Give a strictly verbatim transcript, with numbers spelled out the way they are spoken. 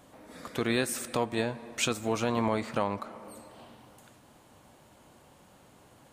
który jest w Tobie przez włożenie moich rąk.